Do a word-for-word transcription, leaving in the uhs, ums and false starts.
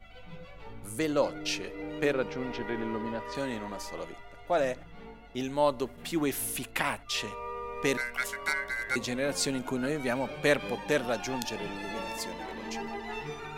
veloce per raggiungere l'illuminazione in una sola vita? Qual è il modo più efficace per le generazioni in cui noi viviamo per poter raggiungere l'illuminazione veloce?